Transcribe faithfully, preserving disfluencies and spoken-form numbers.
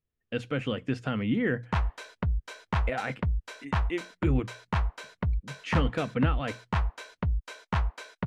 especially like this time of year, yeah, I, it, it would chunk up, but not like